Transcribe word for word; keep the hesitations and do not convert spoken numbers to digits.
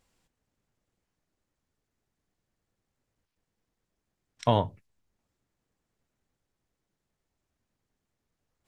어,